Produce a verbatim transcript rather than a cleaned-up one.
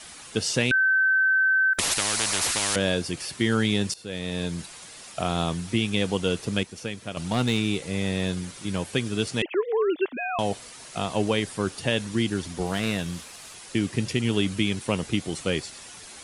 the same started as far as experience and um, being able to, to make the same kind of money and, you know, things of this nature? Or is it now uh, a way for Ted Reader's brand to continually be in front of people's face?